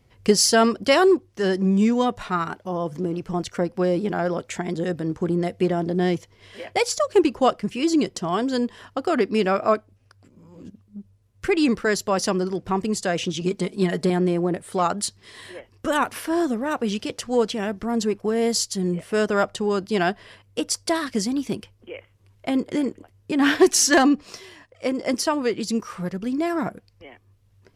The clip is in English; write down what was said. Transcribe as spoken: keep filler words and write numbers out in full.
Because um, down the newer part of Moonee Ponds Creek where, you know, like Transurban put in that bit underneath, yeah. that still can be quite confusing at times. And I've got to admit, I, I'm pretty impressed by some of the little pumping stations you get to, you know, down there when it floods. Yeah. But further up, as you get towards, you know, Brunswick West and yeah. further up towards, you know, it's dark as anything. Yes. And then, you know, it's um, and, and some of it is incredibly narrow. Yeah.